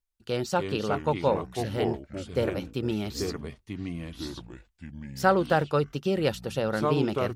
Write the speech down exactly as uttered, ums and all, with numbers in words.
sakilla kokoukseen, tervehti mies. Salu tarkoitti kirjastoseuran viimekertaista